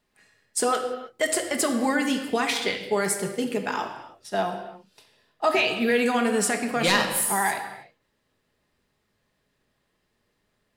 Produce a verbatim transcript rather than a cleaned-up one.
So that's a, it's a worthy question for us to think about. So, okay, you ready to go on to the second question? Yes. All right.